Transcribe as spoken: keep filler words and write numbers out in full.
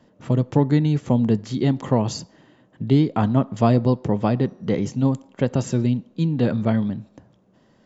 for the progeny from the G M cross, they are not viable provided there is no tetracycline in the environment